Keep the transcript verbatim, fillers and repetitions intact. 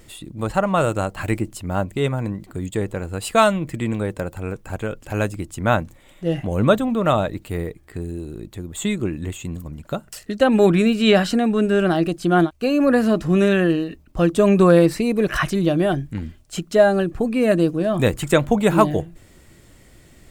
뭐 사람마다 다 다르겠지만 게임하는 그 유저에 따라서 시간 들이는 거에 따라 달라, 달라, 달라지겠지만 네. 뭐 얼마 정도나 이렇게 그 저기 수익을 낼 수 있는 겁니까? 일단 뭐 리니지 하시는 분들은 알겠지만 게임을 해서 돈을 벌 정도의 수입을 가지려면 음. 직장을 포기해야 되고요. 네, 직장 포기하고. 네.